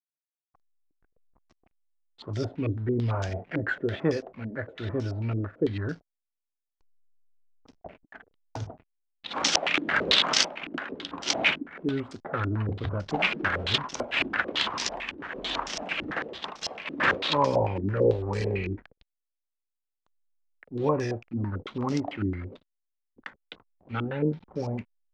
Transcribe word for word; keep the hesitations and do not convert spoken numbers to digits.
So this must be my extra hit. My extra hit is another figure. Here's the card name for that to Oh, no way. What if number twenty-three, nine point